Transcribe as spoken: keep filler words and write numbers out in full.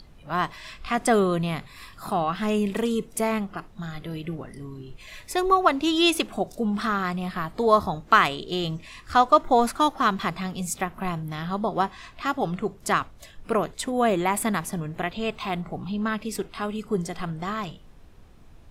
ว่าถ้าเจอเนี่ยขอให้รีบแจ้งกลับมาโดยด่วนเลยซึ่งเมื่อวันที่ยี่สิบหกกุมภาเนี่ยค่ะตัวของป่ายเองเขาก็โพสต์ข้อความผ่านทาง Instagram นะเขาบอกว่าถ้าผมถูกจับโปรดช่วยและสนับสนุนประเทศแทนผมให้มากที่สุดเท่าที่คุณจะทำได้